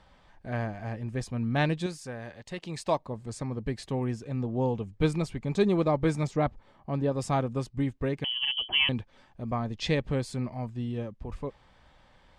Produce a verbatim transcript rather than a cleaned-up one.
uh, uh, investment managers, uh, taking stock of uh, some of the big stories in the world of business. We continue with our business wrap on the other side of this brief break, and uh, by the chairperson of the uh, portfolio.